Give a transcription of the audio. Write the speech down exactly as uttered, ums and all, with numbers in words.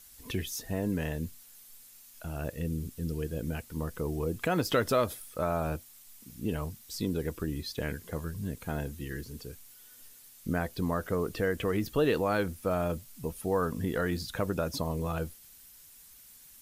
Enter Sandman uh, in in the way that Mac DeMarco would. Kind of starts off, uh, you know, seems like a pretty standard cover, and it kind of veers into Mac DeMarco territory. He's played it live uh, before, he, or he's covered that song live